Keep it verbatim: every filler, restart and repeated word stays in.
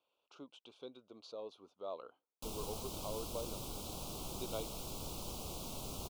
troops defended themselves with valor, but were overpowered by numbers. In the night,